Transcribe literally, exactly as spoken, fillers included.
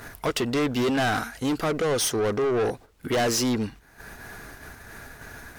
Oto de bie na nyimpa dɔɔso wɔdo wɔ wiaze mu.